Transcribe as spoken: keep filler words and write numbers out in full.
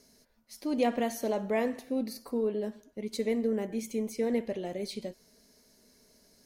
Studia presso la Brentwood School, ricevendo una distinzione per la recitazione.